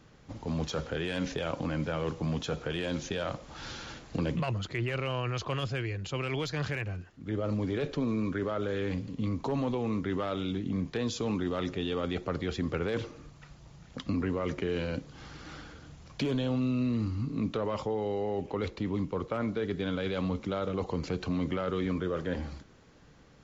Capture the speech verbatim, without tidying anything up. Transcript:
con mucha experiencia, un entrenador con mucha experiencia. Un equipo. Vamos, que Hierro nos conoce bien. Sobre el Huesca en general. Rival muy directo, un rival eh, incómodo, un rival intenso, un rival que lleva diez partidos sin perder, un rival que tiene un, un trabajo colectivo importante, que tiene la idea muy clara, los conceptos muy claros, y un rival que